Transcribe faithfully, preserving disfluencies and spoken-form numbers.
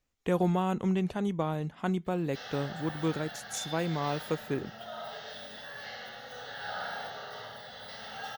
Der Roman um den Kannibalen Hannibal Lecter wurde bereits zweimal verfilmt.